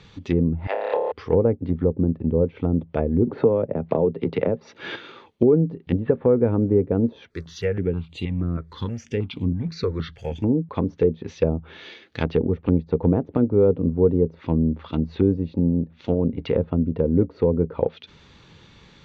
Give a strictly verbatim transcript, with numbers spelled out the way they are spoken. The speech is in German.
dem Head of Product Development in Deutschland bei Lyxor. Er baut E T Fs. Und in dieser Folge haben wir ganz speziell über das Thema Comstage und Lyxor gesprochen. Comstage ist ja, hat ja ursprünglich zur Commerzbank gehört und wurde jetzt vom französischen Fonds- und E T F-Anbieter Lyxor gekauft.